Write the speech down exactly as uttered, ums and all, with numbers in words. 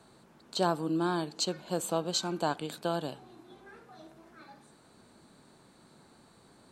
جوونمرگ چه حسابش هم دقیق داره.